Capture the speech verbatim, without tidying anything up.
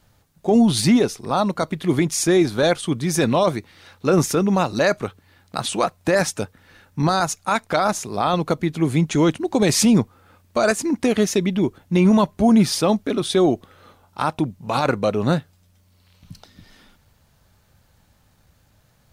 com Uzias, lá no capítulo vinte e seis, verso dezenove, lançando uma lepra na sua testa. Mas Acás, lá no capítulo vinte e oito, no comecinho, parece não ter recebido nenhuma punição pelo seu ato bárbaro, né?